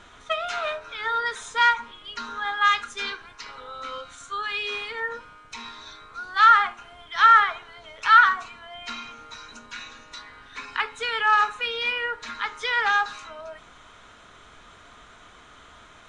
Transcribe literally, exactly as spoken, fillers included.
feel the same. Well, I do it all for you. Well, I would, I would, I would. I do it all for you. I do it all for you.